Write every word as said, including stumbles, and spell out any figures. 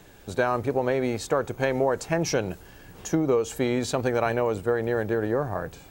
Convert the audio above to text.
down, people maybe start to pay more attention to those fees, something that I know is very near and dear to your heart.